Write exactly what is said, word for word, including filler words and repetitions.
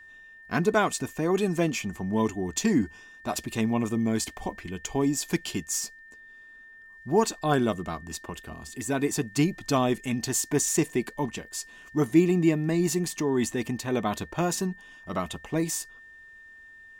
and about the failed invention from World War Two that became one of the most popular toys for kids. What I love about this podcast is that it's a deep dive into specific objects, revealing the amazing stories they can tell about a person, about a place,